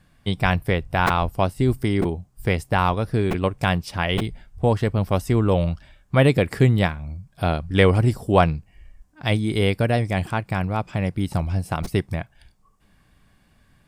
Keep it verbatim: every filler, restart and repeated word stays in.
มีการเฟดดาวน์ฟอสซิลฟิวเฟสดาวน์ก็คือลดการใช้พวกเชื้อเพลิงฟอสซิลลงไม่ได้เกิดขึ้นอย่าง เอ่อ เร็วเท่าที่ควร ไอ อี เอ ก็ได้มีการคาดการณ์ว่าภายในปีสองพันสามสิบเนี่ย